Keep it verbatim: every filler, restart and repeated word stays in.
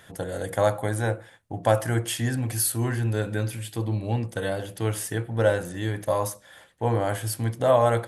tá ligado? Aquela coisa, o patriotismo que surge de- dentro de todo mundo, tá ligado? De torcer pro Brasil e tal. Pô, meu, eu acho isso muito da hora,